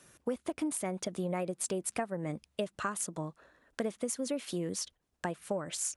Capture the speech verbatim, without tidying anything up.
with the consent of the United States government, if possible, but if this was refused, by force.